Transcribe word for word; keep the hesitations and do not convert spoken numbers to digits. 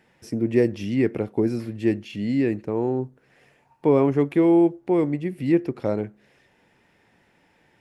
assim, do dia a dia, pra coisas do dia a dia. Então, pô, é um jogo que eu, pô, eu me divirto, cara.